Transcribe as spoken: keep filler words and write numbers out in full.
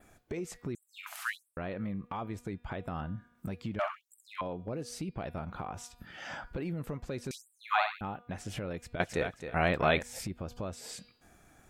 basically, right? I mean, obviously Python, like you don't, oh, what does CPython cost? But even from places you might not necessarily expect, expect it, it, right? Like C plus plus